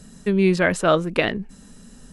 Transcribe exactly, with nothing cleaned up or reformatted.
amuse ourselves again.